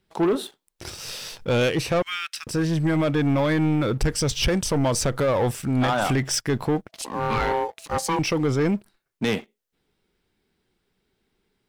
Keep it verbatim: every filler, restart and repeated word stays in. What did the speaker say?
Cooles? Äh, ich habe tatsächlich mir mal den neuen Texas Chainsaw Massacre auf Netflix ah, ja. geguckt. Hast du ihn schon gesehen? Nee.